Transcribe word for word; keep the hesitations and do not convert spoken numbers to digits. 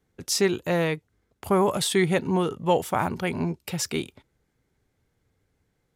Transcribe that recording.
til at prøve at søge hen mod, hvor forandringen kan ske.